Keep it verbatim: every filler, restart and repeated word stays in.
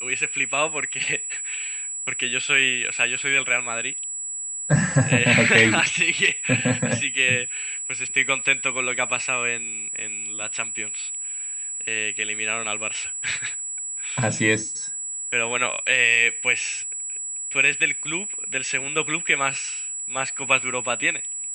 hubiese flipado porque, porque yo soy, o sea, yo soy del Real Madrid. Eh, Ok. así que, así que, pues estoy contento con lo que ha pasado en, en la Champions, eh, que eliminaron al Barça. Así es. Pero bueno, eh, pues tú eres del club, del segundo club que más, más Copas de Europa tiene.